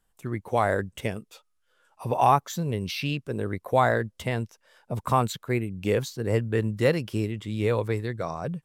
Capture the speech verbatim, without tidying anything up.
the required tenth of oxen and sheep, and the required tenth of consecrated gifts that had been dedicated to Yehovah their God,